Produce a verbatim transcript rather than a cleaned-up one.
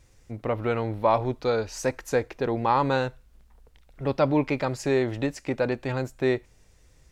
opravdu jenom váhu té sekce, kterou máme, do tabulky, kam si vždycky tady tyhle ty